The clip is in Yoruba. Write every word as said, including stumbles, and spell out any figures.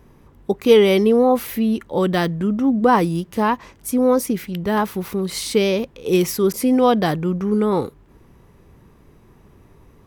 Òkè rẹ̀ ni wọ́n fi ọ̀dà dúdú gbá yíká tí wọ́n sì fi dà funfun ṣe èso sínú ọ̀dà dúdú náà.